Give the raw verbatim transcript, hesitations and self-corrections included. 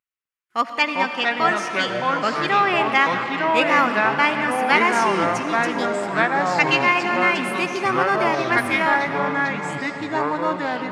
お二人の結婚式、ご披露宴が笑顔いっぱいの素晴らしい一日にかけがえのない素敵なものでありますように。